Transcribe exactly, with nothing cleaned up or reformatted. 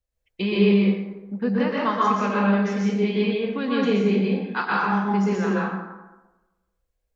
Et peut-être un psychologue, même si c'est payé, peut les aider à affronter cela.